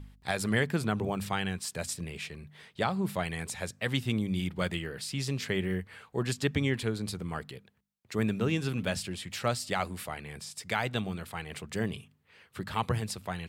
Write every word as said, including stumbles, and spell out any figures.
As America's number one finance destination, Yahoo Finance has everything you need, whether you're a seasoned trader or just dipping your toes into the market. Join the millions of investors who trust Yahoo Finance to guide them on their financial journey. For comprehensive financial